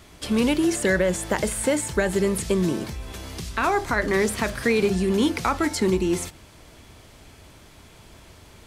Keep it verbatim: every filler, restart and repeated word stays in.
community service that assists residents in need. Our partners have created unique opportunities